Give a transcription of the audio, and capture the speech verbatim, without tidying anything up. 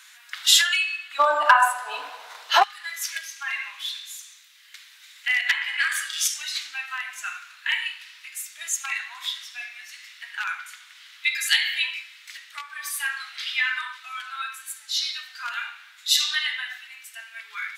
Surely you won't ask me, how can I express my emotions? Uh, I can answer this question by my example. I express my emotions by music and art, because I think the proper sound on the piano or no existent shade of color show better my feelings than my words.